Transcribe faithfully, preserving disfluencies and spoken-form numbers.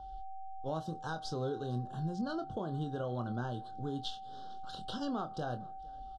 Well, I think absolutely, and, and there's another point here that I want to make, which like, it came up, Dad,